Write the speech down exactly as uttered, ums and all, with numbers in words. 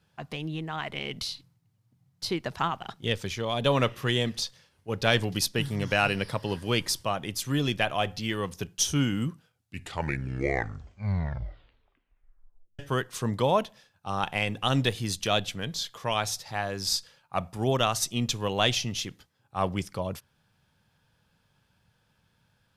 I've been united to the Father. Yeah, for sure. I don't want to preempt what Dave will be speaking about in a couple of weeks, but it's really that idea of the two becoming one. Mm. Separate from God uh, and under his judgment, Christ has uh, brought us into relationship uh, with God.